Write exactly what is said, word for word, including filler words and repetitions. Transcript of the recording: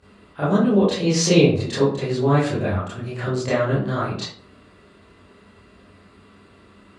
I wonder what he's seeing to talk to his wife about when he comes down at night.